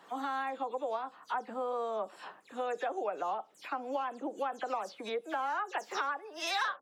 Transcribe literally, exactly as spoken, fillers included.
ใช่เขาก็บอกว่าอ่ะเธอเธอจะหัวเราะทั้งวันทุกวันตลอดชีวิตนะกับฉันเนี่ย